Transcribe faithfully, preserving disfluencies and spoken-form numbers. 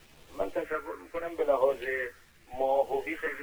من تصور میکنم به لحاظ ماهوی خیلی